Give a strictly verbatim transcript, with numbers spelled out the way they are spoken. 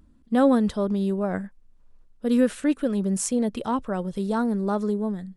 No one told me you were, but you have frequently been seen at the opera with a young and lovely woman.